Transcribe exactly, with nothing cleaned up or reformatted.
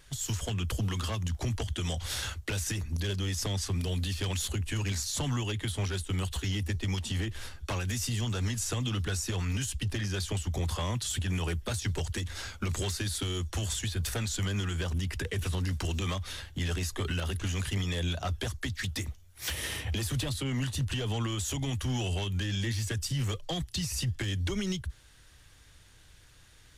Souffrant de troubles graves du comportement. Placé dès l'adolescence dans différentes structures, il semblerait que son geste meurtrier ait été motivé par la décision d'un médecin de le placer en hospitalisation sous contrainte, ce qu'il n'aurait pas supporté. Le procès se poursuit cette fin de semaine. Le verdict est attendu pour demain. Il risque la réclusion criminelle à perpétuité. Les soutiens se multiplient avant le second tour des législatives anticipées. Dominique